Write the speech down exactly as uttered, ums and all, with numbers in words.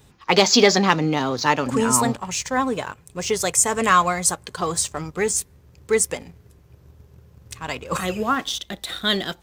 I guess he doesn't have a nose. I don't Queensland, know. Queensland, Australia, which is like seven hours up the coast from Bris Brisbane. How'd I do? I watched a ton of